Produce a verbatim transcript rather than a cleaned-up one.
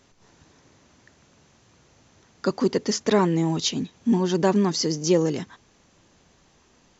Какой-то ты странный очень. Мы уже давно все сделали.